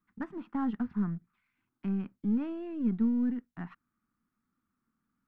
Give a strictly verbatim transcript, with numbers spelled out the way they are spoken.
بس محتاج أفهم آه ليه يدور